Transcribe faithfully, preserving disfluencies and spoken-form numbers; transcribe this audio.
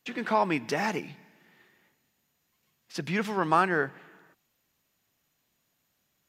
You can call me Daddy. It's a beautiful reminder